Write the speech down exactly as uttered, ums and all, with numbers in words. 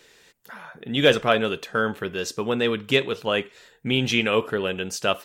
and you guys will probably know the term for this, but when they would get with like Mean Gene Okerlund and stuff,